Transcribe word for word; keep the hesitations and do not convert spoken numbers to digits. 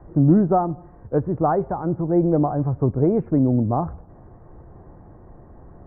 mühsam. Es ist leichter anzuregen, wenn man einfach so Drehschwingungen macht.